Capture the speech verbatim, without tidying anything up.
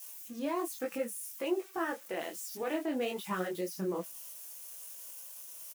Yes, because think about this. What are the main challenges for most